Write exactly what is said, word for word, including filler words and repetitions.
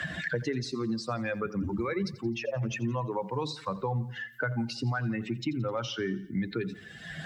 Хотели сегодня с вами об этом поговорить. Получаем очень много вопросов о том, как максимально эффективна ваша методика.